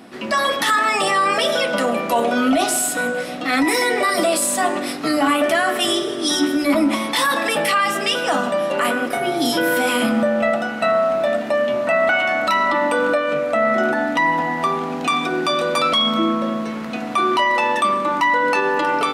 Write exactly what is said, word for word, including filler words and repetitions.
Don't come near me, don't go missing. I'm in the listen, light of evening. Help me, cause me up, I'm grieving.